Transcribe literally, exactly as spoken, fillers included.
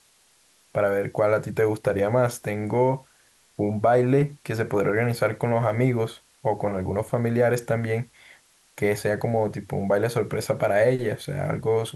para ver cuál a ti te gustaría más. Tengo un baile que se podría organizar con los amigos o con algunos familiares también, que sea como tipo un baile sorpresa para ella, o sea, algo